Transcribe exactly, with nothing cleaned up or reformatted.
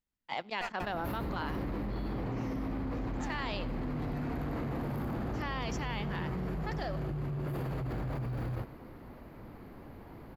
แอบอยากทำแบบนั้นมากกว่าอืมใช่ใช่ใช่ค่ะถ้าเกิด